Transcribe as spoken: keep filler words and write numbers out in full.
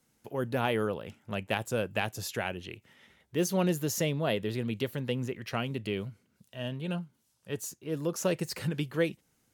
or die early. Like that's a that's a strategy. This one is the same way. There's going to be different things that you're trying to do, and you know, it's it looks like it's going to be great.